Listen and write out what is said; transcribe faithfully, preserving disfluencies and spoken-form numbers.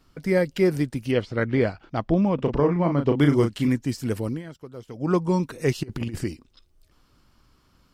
και Δυτική Αυστραλία. Να πούμε ότι το πρόβλημα με τον πύργο κινητής τηλεφωνίας κοντά στο Wollongong έχει επιληθεί.